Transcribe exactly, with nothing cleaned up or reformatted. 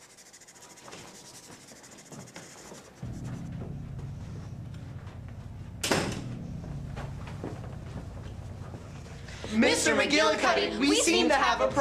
Mister McGillicuddy, we seem to have a problem.